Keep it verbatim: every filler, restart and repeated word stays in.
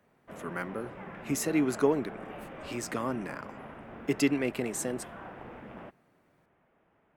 remember? He said he was going to move. He's gone now. It didn't make any sense.